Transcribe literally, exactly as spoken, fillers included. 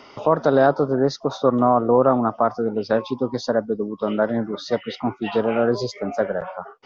Il forte alleato tedesco stornò allora una parte dell'esercito che sarebbe dovuto andare in Russia per sconfiggere la resistenza greca.